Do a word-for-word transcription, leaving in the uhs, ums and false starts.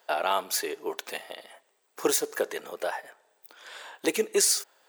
آرام سے اٹھتے ہیں، فرصت کا دن ہوتا ہے، لیکن اس